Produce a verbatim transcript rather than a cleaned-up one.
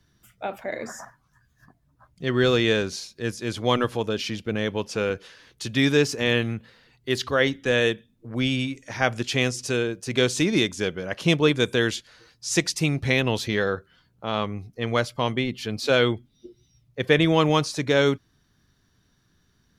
of hers. It really is. It's it's wonderful that she's been able to to do this, and it's great that we have the chance to to go see the exhibit. I can't believe that there's sixteen panels here um, in West Palm Beach, and so if anyone wants to go